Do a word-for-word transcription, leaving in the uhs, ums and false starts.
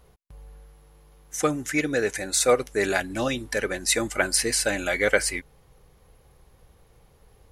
Fue un firme defensor de la no intervención francesa en la Guerra Civil.